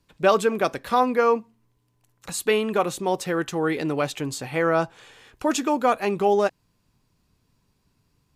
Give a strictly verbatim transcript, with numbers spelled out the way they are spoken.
Belgium got the Congo. Spain got a small territory in the Western Sahara. Portugal got Angola.